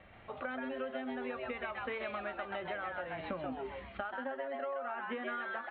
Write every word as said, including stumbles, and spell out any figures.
ઉપરાંત મિત્રો જેમ નવી અપડેટ આવશે એમાં અમે તમને જણાવતા રહીશું. સાથે સાથે મિત્રો રાજ્યના